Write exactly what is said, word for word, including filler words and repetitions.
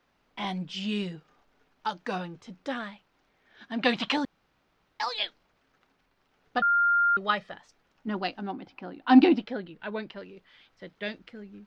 And you are going to die. I'm going to kill you. Kill you! But why first? No, wait, I'm not meant to kill you. I'm going to kill you. I won't kill you. So don't kill you.